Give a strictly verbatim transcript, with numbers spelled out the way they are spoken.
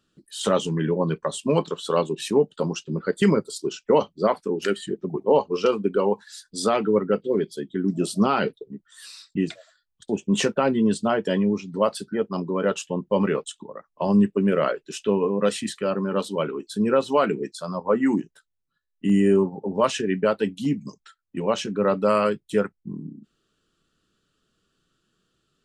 сразу миллионы просмотров, сразу всего, потому что мы хотим это слышать. О, завтра уже все это будет. О, уже договор, заговор готовится. Эти люди знают. И, слушай, ни черта они не знают, и они уже двадцать лет нам говорят, что он помрет скоро, а он не помирает. И что российская армия разваливается. Не разваливается, она воюет. И ваши ребята гибнут, и ваши города терпят.